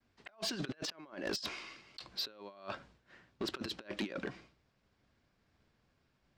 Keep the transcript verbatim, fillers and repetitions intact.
houses, but that's how mine is. So uh, let's put this back together.